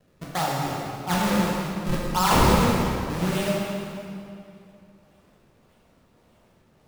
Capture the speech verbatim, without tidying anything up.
અને આ ને